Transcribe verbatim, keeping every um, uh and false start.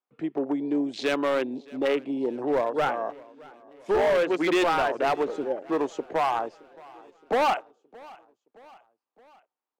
people we knew, Zimmer and Nagy and who else. Right. Uh, Flores, we didn't know. That was a little surprise. But